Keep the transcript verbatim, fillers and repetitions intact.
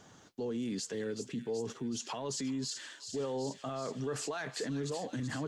employees. They are the people whose policies will uh, reflect and result in how much